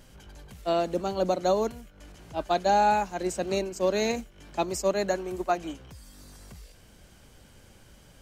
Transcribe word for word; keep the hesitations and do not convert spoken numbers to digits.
uh, Demang Lebar Daun uh, pada hari Senin sore, Kamis sore, dan Minggu pagi.